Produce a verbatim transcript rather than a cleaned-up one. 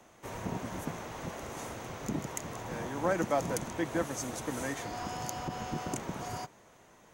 Yeah, you're right about that big difference in discrimination.